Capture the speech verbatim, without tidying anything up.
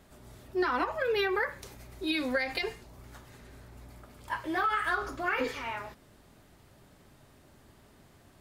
No, I don't remember. You reckon? Uh, not Uncle Brian's house.